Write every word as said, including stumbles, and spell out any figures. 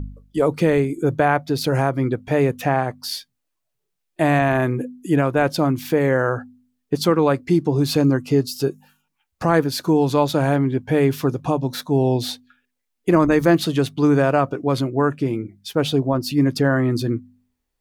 okay, the Baptists are having to pay a tax and, you know, that's unfair. It's sort of like people who send their kids to private schools also having to pay for the public schools, you know, and they eventually just blew that up. It wasn't working, especially once Unitarians and